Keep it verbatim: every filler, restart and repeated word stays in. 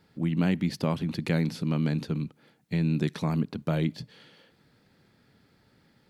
we may be starting to gain some momentum in the climate debate.